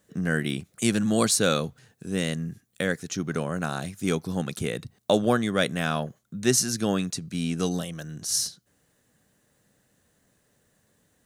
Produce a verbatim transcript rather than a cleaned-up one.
nerdy, even more so than Eric the Troubadour and I, the Oklahoma Kid. I'll warn you right now, this is going to be the layman's